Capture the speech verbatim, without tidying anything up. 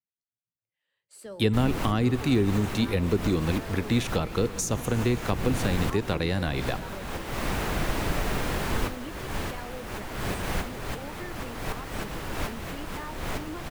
എന്നാൽ ആയിരത്തി എഴുന്നൂറ്റി എൺപത്തിയൊന്നിൽ ബ്രിട്ടീഷുകാർക്ക് സഫ്രന്റെ കപ്പൽ സൈന്യത്തെ തടയാനായില്ല.